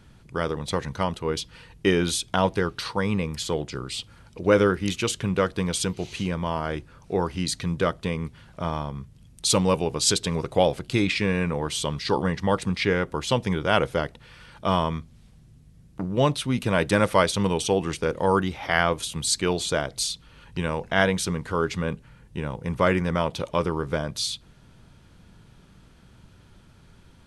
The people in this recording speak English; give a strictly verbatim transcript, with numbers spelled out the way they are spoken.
rather when Sergeant Comtois is out there training soldiers, whether he's just conducting a simple P M I or he's conducting um, some level of assisting with a qualification or some short-range marksmanship or something to that effect. Um, once we can identify some of those soldiers that already have some skill sets, you know, adding some encouragement, you know, inviting them out to other events,